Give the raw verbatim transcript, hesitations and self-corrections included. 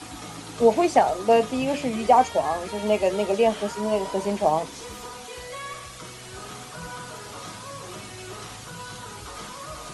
我会想的第一个是瑜伽床，就是那个那个练核心的那个核心床。